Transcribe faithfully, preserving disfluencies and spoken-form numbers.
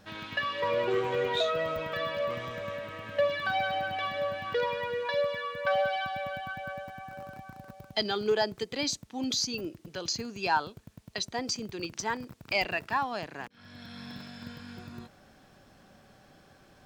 En el noranta-tres punt cinc del seu dial estan sintonitzant R K O R.